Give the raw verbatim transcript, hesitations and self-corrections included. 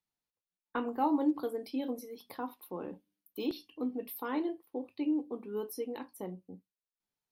Am Gaumen präsentieren sie sich kraftvoll, dicht und mit feinen fruchtigen und würzigen Akzenten.